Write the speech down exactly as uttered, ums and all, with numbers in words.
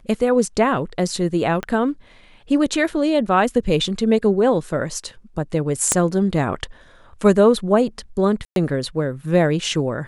If there was doubt as to the outcome, he would cheerfully advise the patient to make a will first, but there was seldom doubt, for those white, blunt fingers were very sure.